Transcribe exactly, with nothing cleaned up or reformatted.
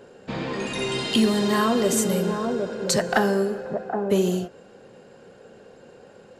You are now listening to O B.